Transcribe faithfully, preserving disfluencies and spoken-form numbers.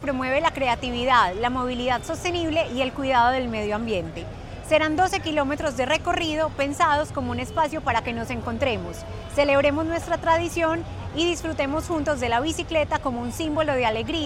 Promueve la creatividad, la movilidad sostenible y el cuidado del medio ambiente. Serán doce kilómetros de recorrido pensados como un espacio para que nos encontremos, celebremos nuestra tradición y disfrutemos juntos de la bicicleta como un símbolo de alegría.